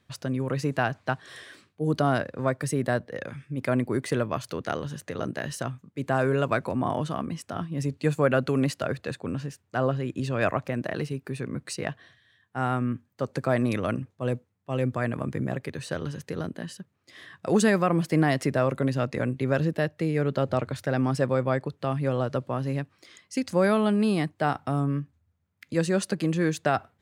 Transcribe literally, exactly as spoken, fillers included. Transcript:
vastaan juuri sitä, että puhutaan vaikka siitä, että mikä on niin kuin yksilön vastuu tällaisessa tilanteessa, pitää yllä vaikka omaa osaamistaan. Ja sitten jos voidaan tunnistaa yhteiskunnassa tällaisia isoja rakenteellisia kysymyksiä, äm, totta kai niillä on paljon, paljon painavampi merkitys sellaisessa tilanteessa. Usein on varmasti näin, että sitä organisaation diversiteettiä joudutaan tarkastelemaan, se voi vaikuttaa jollain tapaa siihen. Sitten voi olla niin, että äm, jos jostakin syystä